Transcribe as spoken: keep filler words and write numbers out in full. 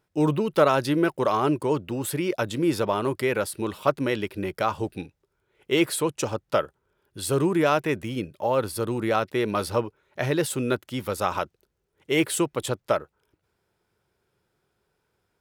اردو تراجم قرآن کو دوسری عجمی زبانوں کے رسم الخط میں لکھنے کا حکم۔ ایک سو چوہتر، ضروریات دین اور ضروریات مذہب اہل سنت کی وضاحت۔ ایک سو پچھتر